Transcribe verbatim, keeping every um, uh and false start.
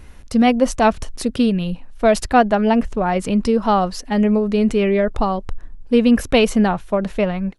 To make the stuffed zucchini, first cut them lengthwise in two halves and remove the interior pulp, leaving space enough for the filling.